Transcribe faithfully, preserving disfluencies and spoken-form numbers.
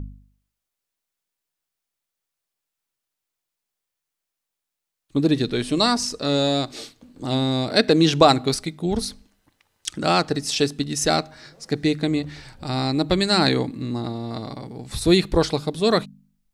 Смотрите, то есть у нас э, э, это межбанковский курс, да, тридцать шесть пятьдесят с копейками. Э, напоминаю, э, в своих прошлых обзорах